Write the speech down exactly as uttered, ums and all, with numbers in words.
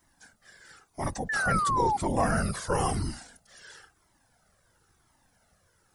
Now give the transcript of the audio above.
wonderful principles to learn from